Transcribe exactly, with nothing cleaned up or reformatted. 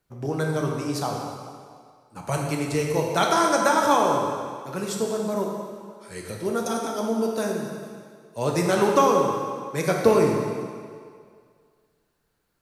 Nabunan nga ron ni Isaw. Napan kini Jacob, tata nga dakaw. Nagalisto kan barok. Ay katuna tata nga mumatan. O di naluton. May kagtoy.